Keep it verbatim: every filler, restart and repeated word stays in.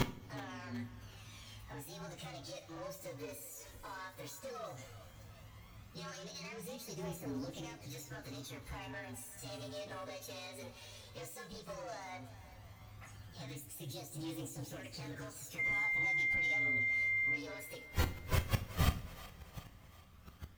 Um, I was able to kind of get most of this off. There's still, you know, and, and I was actually doing some looking up just about the nature of primer and sanding it and all that jazz. And, you know, some people uh, have suggested using some sort of chemicals to strip it off, and that'd be pretty unrealistic.